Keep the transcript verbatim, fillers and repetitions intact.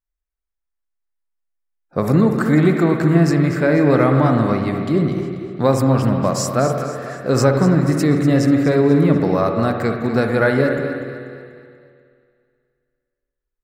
Внук великого князя Михаила Романова Евгений, возможно, бастард, законных детей у князя Михаила не было, однако куда вероятнее.